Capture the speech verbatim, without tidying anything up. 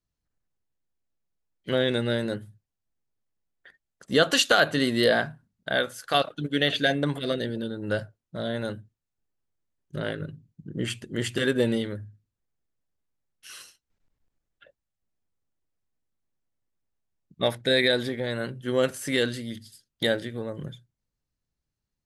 Aynen aynen. Yatış tatiliydi ya. Ertesi kalktım güneşlendim falan evin önünde. Aynen. Aynen. Müşt- müşteri deneyimi. Haftaya gelecek aynen. Cumartesi gelecek ilk gelecek olanlar.